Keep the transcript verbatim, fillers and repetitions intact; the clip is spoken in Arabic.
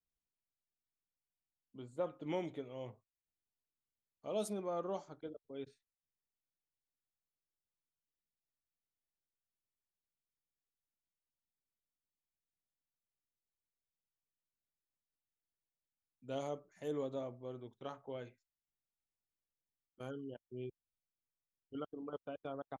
بالظبط، ممكن اه. خلاص نبقى نروحها كده كويس. دهب حلوة، دهب برضه اقتراح كويس. فاهم يعني. يقول لك المية بتاعتها هناك